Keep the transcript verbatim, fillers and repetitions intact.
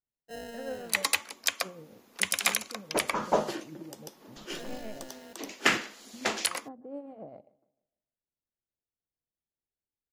中で